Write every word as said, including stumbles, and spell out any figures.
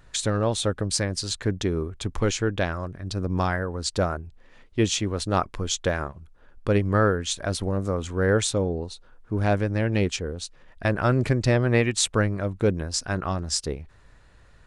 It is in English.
external circumstances could do to push her down into the mire was done, yet she was not pushed down, but emerged as one of those rare souls who have in their natures an uncontaminated spring of goodness and honesty.